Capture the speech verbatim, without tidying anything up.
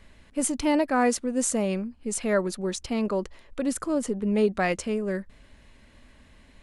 His satanic eyes were the same, his hair was worse tangled, but his clothes had been made by a tailor.